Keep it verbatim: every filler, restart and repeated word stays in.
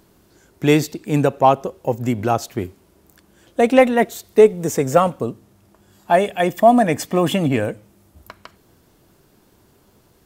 placed in the path of the blast wave. Like let us take this example. I, I form an explosion here.